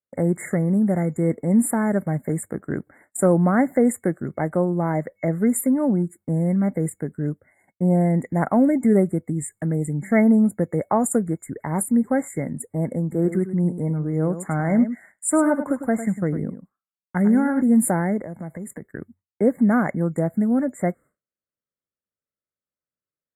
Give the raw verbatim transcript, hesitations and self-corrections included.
a training that I did inside of my Facebook group. So my Facebook group, I go live every single week in my Facebook group. And not only do they get these amazing trainings, but they also get to ask me questions and engage with me in real time. So I have a quick question for you. Are you already inside of my Facebook group? If not, you'll definitely want to check